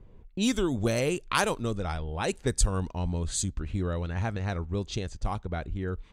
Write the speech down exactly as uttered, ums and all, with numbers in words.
Either way, I don't know that I like the term almost superhero, and I haven't had a real chance to talk about it here